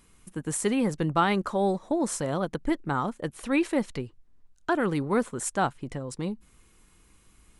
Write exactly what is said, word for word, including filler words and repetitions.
that the city has been buying coal wholesale at the pit mouth at three fifty. Utterly worthless stuff, he tells me.